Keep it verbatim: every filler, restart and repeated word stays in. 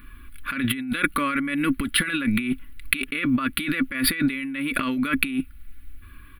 ਹਰਜਿੰਦਰ ਕੌਰ ਮੈਨੂੰ ਪੁੱਛਣ ਲੱਗੀ ਕਿ ਇਹ ਬਾਕੀ ਦੇ ਪੈਸੇ ਦੇਣ ਨਹੀਂ ਆਊਗਾ ਕੀ।